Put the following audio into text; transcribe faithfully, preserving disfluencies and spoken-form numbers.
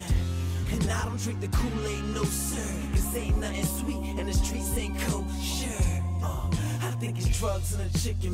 And I don't drink the Kool-Aid, no sir, cause ain't nothing sweet and the streets ain't kosher. uh, I think it's drugs and a chicken